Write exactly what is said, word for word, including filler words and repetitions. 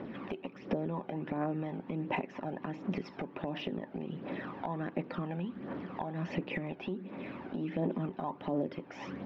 The external environment impacts on us disproportionately, on our economy, on our security, even on our politics.